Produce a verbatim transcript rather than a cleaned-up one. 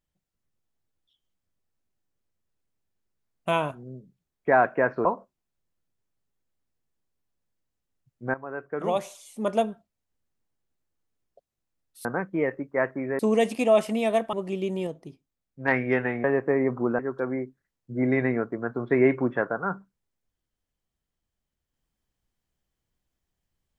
हाँ। हम्म, क्या क्या सुनो, मैं मदद करूं? रोश मतलब है ना कि ऐसी क्या चीज है। सूरज की रोशनी अगर वो गीली नहीं होती। नहीं ये नहीं है, जैसे ये बोला जो कभी गीली नहीं होती, मैं तुमसे यही पूछा था ना।